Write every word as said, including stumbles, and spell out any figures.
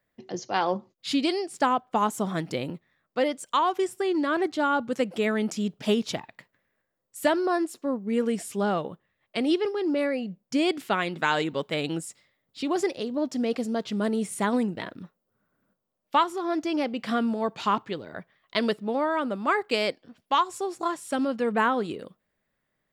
as well. She didn't stop fossil hunting, but it's obviously not a job with a guaranteed paycheck. Some months were really slow, and even when Mary did find valuable things, she wasn't able to make as much money selling them. Fossil hunting had become more popular, and with more on the market, fossils lost some of their value.